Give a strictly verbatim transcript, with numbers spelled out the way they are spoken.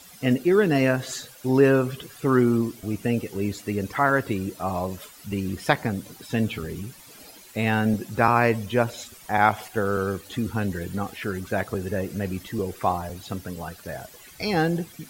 And Irenaeus lived through, we think at least, the entirety of the second century and died just after two hundred, not sure exactly the date, maybe two oh five, something like that. And